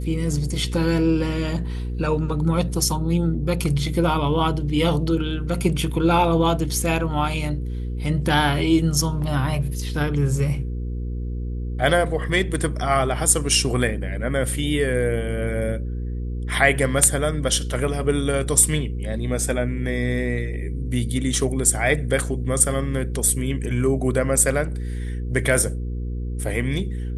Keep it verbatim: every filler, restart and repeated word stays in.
في ناس بتشتغل آه، لو مجموعة تصاميم باكج كده على بعض بياخدوا الباكج كلها على بعض بسعر معين. انت ايه نظام معاك، بتشتغل ازاي؟ انا يا ابو حميد بتبقى على حسب الشغلانه. يعني انا في آه، حاجه مثلا بشتغلها بالتصميم. يعني مثلا آه، بيجي لي شغل ساعات باخد مثلا التصميم اللوجو ده مثلا بكذا، فاهمني؟